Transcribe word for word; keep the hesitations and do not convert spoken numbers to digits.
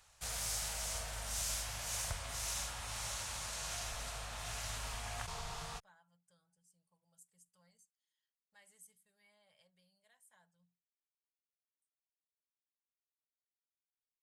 Preocupava tanto assim com algumas questões, mas esse filme é, é bem engraçado.